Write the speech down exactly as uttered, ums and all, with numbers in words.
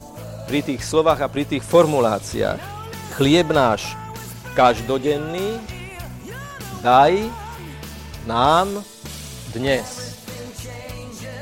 pri tých slovách a pri tých formuláciách. Chlieb náš každodenný daj nám dnes.